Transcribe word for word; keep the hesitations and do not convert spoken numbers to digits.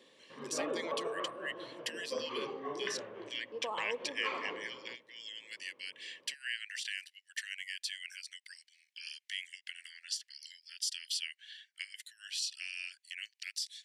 The same thing with Tori. Tori, Tori's a little bit less like direct, and, and he'll, he'll go along with you, but Tori understands what we're trying to get to and has no problem uh, being open and honest about all that stuff. So, uh, of course, uh, you know, that's